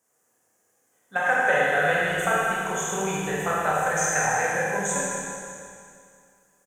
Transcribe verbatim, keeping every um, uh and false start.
La cappella venne infatti costruita e fatta affrescare per consentire